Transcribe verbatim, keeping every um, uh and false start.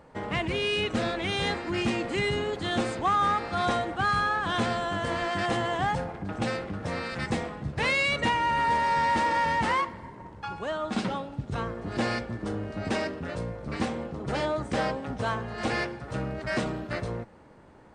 And even if we do just walk on by, baby, the wells don't dry. The wells don't dry.